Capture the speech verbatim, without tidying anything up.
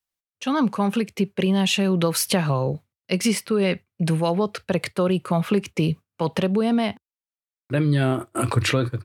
Čo nám konflikty prinášajú do vzťahov? Existuje dôvod, pre ktorý konflikty potrebujeme? Pre mňa ako človeka,